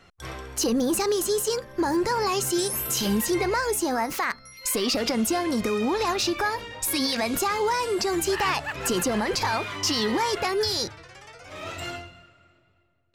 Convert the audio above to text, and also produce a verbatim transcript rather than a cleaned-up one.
全民消灭星星，萌动来袭，全新的冒险玩法，随手拯救你的无聊时光。四亿玩家万众期待，解救萌宠，只为等你。